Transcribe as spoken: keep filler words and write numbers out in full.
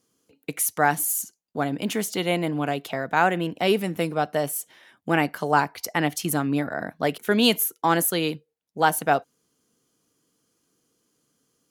express what I'm interested in and what I care about. I mean, I even think about this when I collect N F Ts on Mirror. Like for me, it's honestly less about